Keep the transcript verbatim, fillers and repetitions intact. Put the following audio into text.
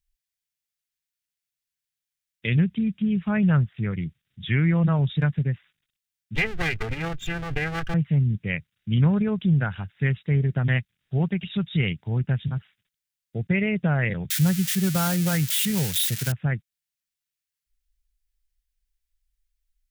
エヌティーティー ファイナンスより重要なお知らせです。現在ご利用中の電話回線にて未納料金が発生しているため、法的処置へ移行いたします。オペレーターへおつなぎする場合はいちを押してください。